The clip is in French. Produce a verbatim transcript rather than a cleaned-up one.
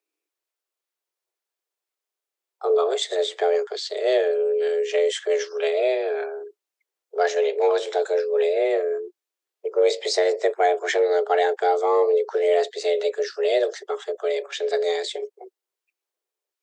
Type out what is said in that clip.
Ah bah oui, ça s'est super bien passé, heu, j'ai eu ce que je voulais, heu, bah, j'ai eu les bons résultats que je voulais, heu, du coup les spécialités pour l'année prochaine, on en a parlé un peu avant, mais du coup j'ai eu la spécialité que je voulais, donc c'est parfait pour les prochaines années à suivre.